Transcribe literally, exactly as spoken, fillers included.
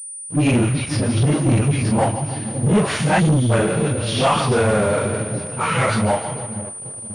Weer niet, een heel niet man. Heel fijn, zachte, aardige man.